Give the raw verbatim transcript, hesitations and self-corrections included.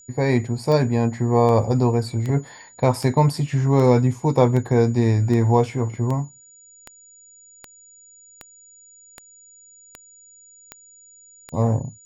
FIFA et tout ça, eh bien, tu vas adorer ce jeu, car c'est comme si tu jouais à du foot avec euh, des, des voitures, tu vois. Ouais.